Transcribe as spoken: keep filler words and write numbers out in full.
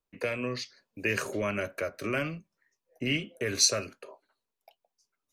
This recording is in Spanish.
de Juanacatlán y El Salto.